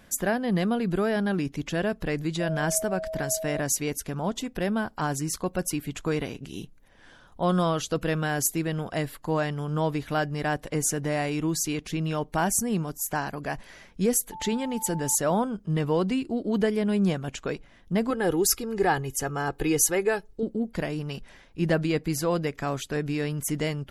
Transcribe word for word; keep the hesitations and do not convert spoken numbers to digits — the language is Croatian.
Strane nemali broj analitičara predviđa nastavak transfera svjetske moći prema azijsko-pacifičkoj regiji. Ono što prema Stevenu F. Cohenu novi hladni rat S A D-a i Rusije čini opasnijim od staroga, jest činjenica da se on ne vodi u udaljenoj Njemačkoj, nego na ruskim granicama, a prije svega u Ukrajini, i da bi epizode kao što je bio incident